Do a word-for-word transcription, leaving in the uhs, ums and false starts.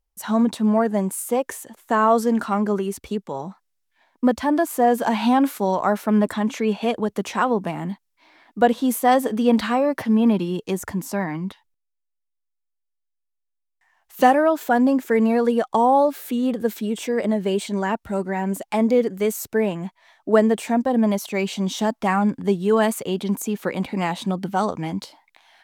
It's home to more than six thousand Congolese people. Matenda says a handful are from the country hit with the travel ban, but he says the entire community is concerned. Federal funding for nearly all Feed the Future Innovation Lab programs ended this spring when the Trump administration shut down the U S Agency for International Development.